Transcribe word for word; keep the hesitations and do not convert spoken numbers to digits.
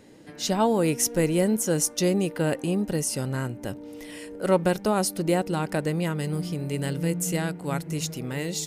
și au o experiență scenică impresionantă. Roberto a studiat la Academia Menuhin din Elveția cu artiștii mești,